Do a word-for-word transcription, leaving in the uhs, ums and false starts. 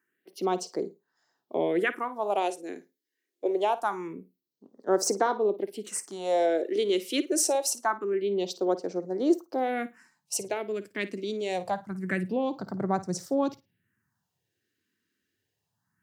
тематикой. Я пробовала разные. У меня там всегда была практически линия фитнеса, всегда была линия, что вот я журналистка, всегда была какая-то линия, как продвигать блог, как обрабатывать фото.